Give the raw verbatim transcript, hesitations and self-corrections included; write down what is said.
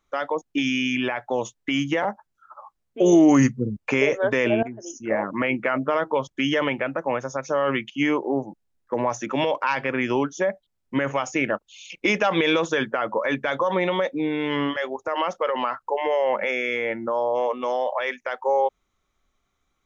tacos y la costilla. Sí, Uy, pero qué eso suena delicia. rico. Me encanta la costilla, me encanta con esa salsa barbecue, uf, como así como agridulce, me fascina. Y también los del taco. El taco a mí no me, mm, me gusta más, pero más como, eh, no, no, el taco